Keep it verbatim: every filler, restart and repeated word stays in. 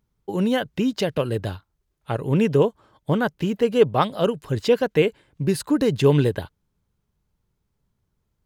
ᱩᱱᱤᱭᱟᱜ ᱛᱤᱭ ᱪᱟᱴᱚᱜ ᱞᱮᱫᱟ ᱟᱨ ᱩᱱᱤ ᱫᱚ ᱚᱱᱟ ᱛᱤ ᱛᱮᱜᱮ ᱵᱟᱝ ᱟᱹᱨᱩᱵ ᱯᱷᱟᱨᱪᱟ ᱠᱟᱛᱮ ᱵᱤᱥᱠᱩᱴ ᱮ ᱡᱚᱢ ᱞᱮᱫᱟ ᱾